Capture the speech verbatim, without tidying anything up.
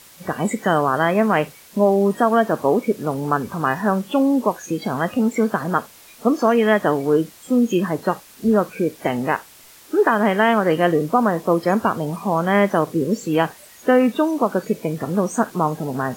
解釋就係話咧，因為澳洲咧就補貼農民同埋向中國市場咧傾銷債務，咁所以咧就會先至係作呢個決定㗎。咁但係咧，我哋嘅聯邦貿易部長白明翰咧就表示啊，對中國嘅決定感到失望同埋